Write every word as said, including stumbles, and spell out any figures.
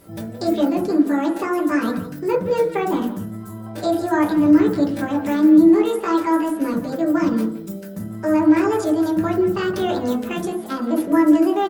If you're looking for a solid bike, look no further. If you are in the market for a brand new motorcycle, this might be the one. Low mileage is an important factor in your purchase, and this one delivers